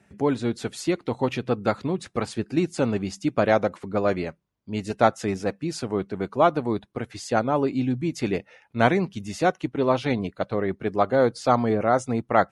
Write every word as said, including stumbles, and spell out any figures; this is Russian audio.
Пользуются все, кто хочет отдохнуть, просветлиться, навести порядок в голове. Медитации записывают и выкладывают профессионалы и любители. На рынке десятки приложений, которые предлагают самые разные практики.